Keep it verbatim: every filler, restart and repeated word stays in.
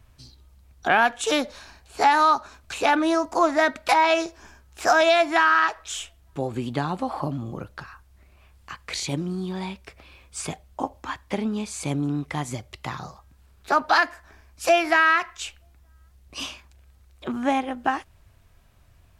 Radši se ho Křemílku zeptej, co je zač, povídá Vochomůrka. A Křemílek se opatrně Semínka zeptal. Co pak si zač? Verba,